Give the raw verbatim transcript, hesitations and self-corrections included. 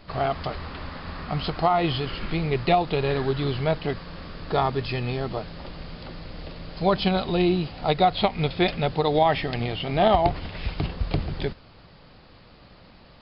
crap, but I'm surprised it's being a Delta that it would use metric garbage in here, but fortunately I got something to fit and I put a washer in here. So now